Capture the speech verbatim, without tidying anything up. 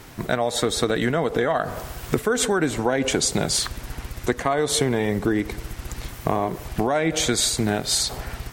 and also so that you know what they are. The first word is righteousness, the kaiosune in Greek. Uh, righteousness.